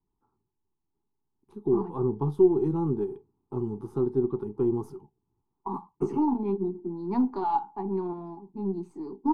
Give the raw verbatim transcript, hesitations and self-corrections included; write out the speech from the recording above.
結構、はい。あの、場所を選んで、あの、出されてる方いっぱいいますよ。あ、そうなんですね。なんか、あの、何です。本